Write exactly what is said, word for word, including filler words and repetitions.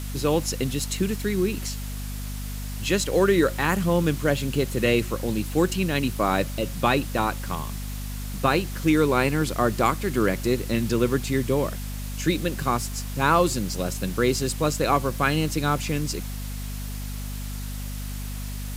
results in just two to three weeks. Just order your at-home impression kit today for only fourteen ninety-five at Byte dot com. Byte clear liners are doctor-directed and delivered to your door. Treatment costs thousands less than braces, plus they offer financing options.